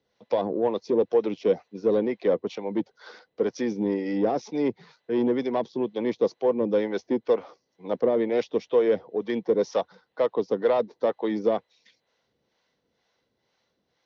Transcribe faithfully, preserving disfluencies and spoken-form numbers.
pa u ono cijelo područje zelenike, ako ćemo biti precizni i jasni, i ne vidim apsolutno ništa sporno da investitor napravi nešto što je od interesa kako za grad, tako i za